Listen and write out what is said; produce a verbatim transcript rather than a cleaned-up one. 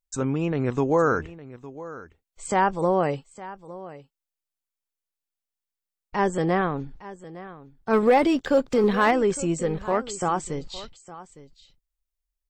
The meaning of the word saveloy. As a noun, a ready cooked and highly seasoned pork sausage.